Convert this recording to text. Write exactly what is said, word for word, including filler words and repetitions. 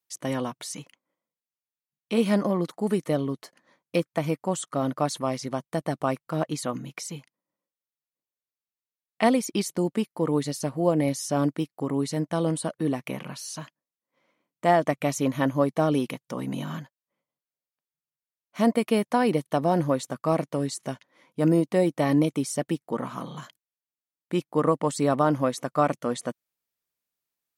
ja lapsi. Ei hän ollut kuvitellut, että he koskaan kasvaisivat tätä paikkaa isommiksi. Alice istuu pikkuruisessa huoneessaan pikkuruisen talonsa yläkerrassa. Täältä käsin hän hoitaa liiketoimiaan. Hän tekee taidetta vanhoista kartoista ja myy töitään netissä pikkurahalla. Pikkuroposia vanhoista kartoista